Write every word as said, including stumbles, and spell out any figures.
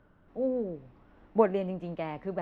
อู้บทเรียนจริงๆแกคือ